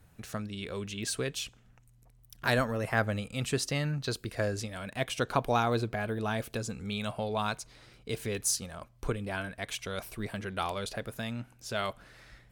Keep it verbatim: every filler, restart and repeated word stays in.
from the O G Switch, I don't really have any interest in, just because, you know, an extra couple hours of battery life doesn't mean a whole lot if it's, you know, putting down an extra three hundred dollars type of thing. So